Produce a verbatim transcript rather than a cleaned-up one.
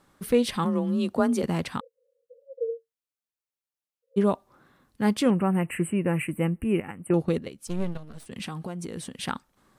非常容易关节代偿肌肉，那这种状态持续一段时间，必然就会累积运动的损伤、关节的损伤。